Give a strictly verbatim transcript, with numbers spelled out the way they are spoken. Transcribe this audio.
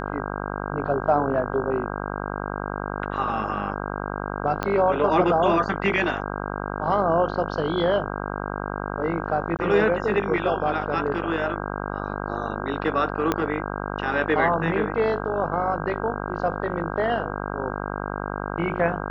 निकलता हूँ यार दुबई। हाँ हाँ। बाकी और चलो, सब और बताओ। बताओ, और सब ठीक है ना? हाँ और सब सही है। भाई काफी दिन चलो हो यार, गए किसी तो दिन मिलो, सोचा बात कर मुलाकात लेते करो हैं। यार। हाँ, मिल के बात करो कभी, चाय वाय पे हाँ बैठते हैं मिल कभी। के तो हाँ देखो इस हफ्ते मिलते हैं तो ठीक है।